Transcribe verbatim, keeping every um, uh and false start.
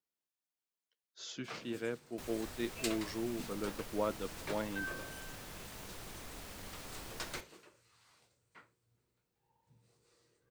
Suffirait pour ôter au jour le droit de poindre.